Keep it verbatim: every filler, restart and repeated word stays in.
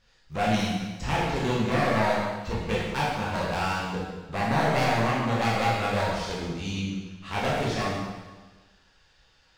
ولی ترک دنیا را که بدعت نهادند و ما بر آن مقرر نداشته بودیم هدفشان